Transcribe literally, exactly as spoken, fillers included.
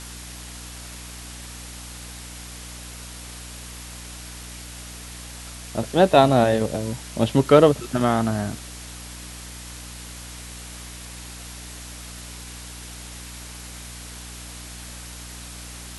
أنا سمعت عنها، أيوة أيوة، مش من القاهرة بس سامع عنها يعني.